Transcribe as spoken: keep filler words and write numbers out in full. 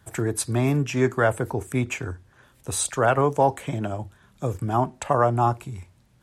after its main geographical feature, the stratovolcano of Mount Taranaki.